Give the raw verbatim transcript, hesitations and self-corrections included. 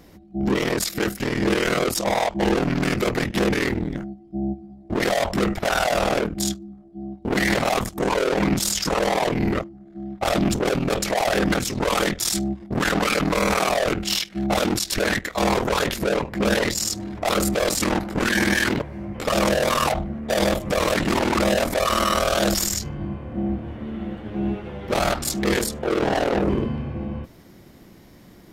These fifty years are only the beginning. We are prepared. We have grown strong. And when the time is right, we will emerge and take our rightful place as the supreme power of the universe. That is all.